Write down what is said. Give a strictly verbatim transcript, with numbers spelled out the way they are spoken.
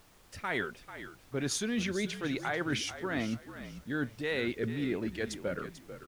tired. But as soon as you reach for the Irish Spring, your day immediately gets better.